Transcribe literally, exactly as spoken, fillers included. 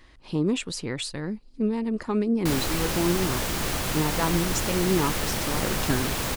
Hamish was here, sir. You met him coming in as you were going out, and I got him to stay in the office till I returned.